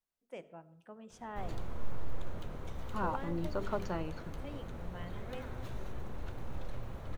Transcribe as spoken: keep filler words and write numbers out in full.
เจ็ดวันมันก็ไม่ใช่ค่ะอันนี้ก็เข้าใจค่ะถ้าหญิงประมาณนั้นเล่น